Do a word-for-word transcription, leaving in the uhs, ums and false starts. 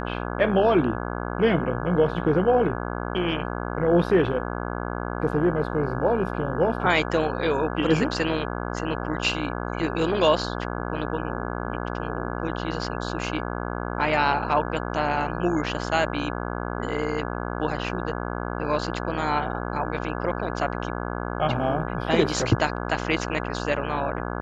é mole. Lembra? Não gosto de coisa mole. Hum. Ou seja, quer saber mais coisas moles que eu não gosto? Ah, então, eu, por Queijo? exemplo, você não, você não curte... Eu, eu não gosto, tipo, quando eu vou no, tipo, no rodízio, assim, de sushi, aí a alga tá murcha, sabe? É, borrachuda. Eu gosto de quando a alga vem crocante, sabe? Que, tipo, Aham, antes fresca. que tá, tá fresco, né? Que eles fizeram na hora.